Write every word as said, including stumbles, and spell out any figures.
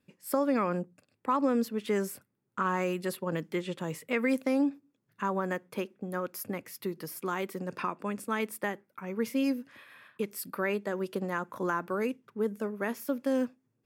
solving our own problems, which is I just want to digitize everything. I want to take notes next to the slides in the PowerPoint slides that I receive. It's great that we can now collaborate with the rest of the